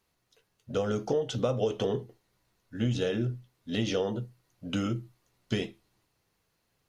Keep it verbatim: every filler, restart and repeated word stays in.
Dans le conte bas-breton, Luzel, légende, deux, p.